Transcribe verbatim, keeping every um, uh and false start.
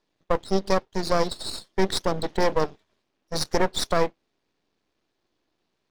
but he kept his eyes fixed on the table, his grips tight.